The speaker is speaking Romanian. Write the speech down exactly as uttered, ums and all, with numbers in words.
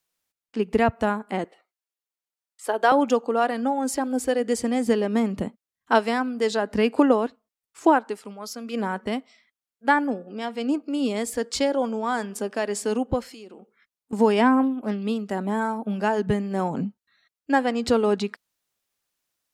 Click dreapta, Add. Să adaugi o culoare nouă înseamnă să redesenezi elemente. Aveam deja trei culori, foarte frumos îmbinate, dar nu, mi-a venit mie să cer o nuanță care să rupă firul. Voiam în mintea mea un galben neon. N-avea nicio logică.